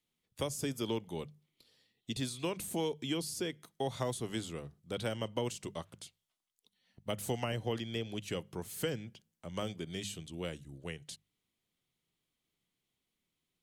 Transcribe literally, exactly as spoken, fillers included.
Thus says the Lord God, it is not for your sake, O house of Israel, that I am about to act, but for my holy name which you have profaned among the nations where you went.